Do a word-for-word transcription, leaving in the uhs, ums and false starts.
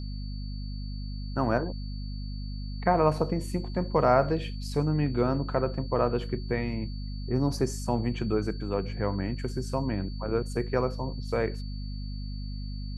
Não, ela, cara, ela só tem cinco temporadas. Se eu não me engano, cada temporada acho que tem. Eu não sei se são vinte e dois episódios realmente ou se são menos, mas eu sei que elas são,